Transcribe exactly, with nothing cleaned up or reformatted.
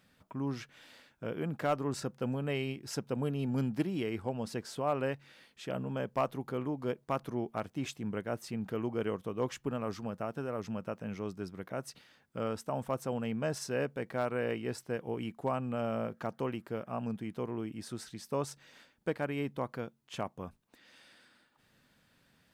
Cluj în cadrul săptămânii, săptămânii mândriei homosexuale și anume patru, călugări, patru artiști îmbrăcați în călugări ortodoxi până la jumătate, de la jumătate în jos dezbrăcați, stau în fața unei mese pe care este o icoană catolică a Mântuitorului Iisus Hristos pe care ei toacă ceapă.